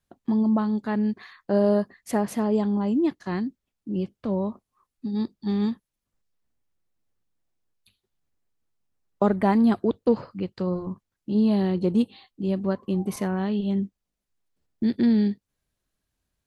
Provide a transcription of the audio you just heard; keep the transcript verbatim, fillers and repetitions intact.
mengembangkan eh, sel-sel yang lainnya kan, gitu. Mm-mm. Organnya utuh gitu. Iya, jadi dia buat inti sel lain. Mm-mm.